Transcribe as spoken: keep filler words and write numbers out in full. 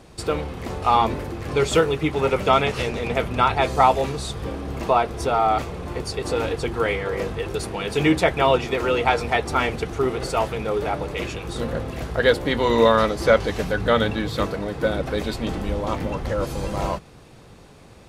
system. Um, there's certainly people that have done it and, and have not had problems, but uh, it's it's a it's a gray area at this point. It's a new technology that really hasn't had time to prove itself in those applications. Okay. I guess people who are on a septic, if they're gonna do something like that, they just need to be a lot more careful about